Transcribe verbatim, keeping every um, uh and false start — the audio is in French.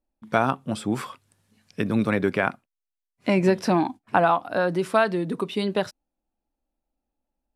pas, on souffre. Et donc, dans les deux cas... Exactement. Alors, euh, des fois, de, de copier une personne